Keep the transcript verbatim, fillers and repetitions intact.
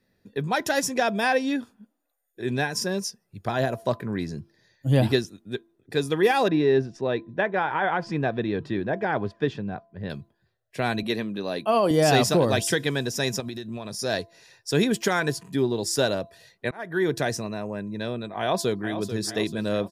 if Mike Tyson got mad at you in that sense, he probably had a fucking reason. Yeah. Because the, because the reality is, it's like that guy. I, I've seen that video too. That guy was fishing that him, trying to get him to like, oh yeah, say something, like trick him into saying something he didn't want to say. So he was trying to do a little setup, and I agree with Tyson on that one. You know, and then I also agree I also with his agree, statement of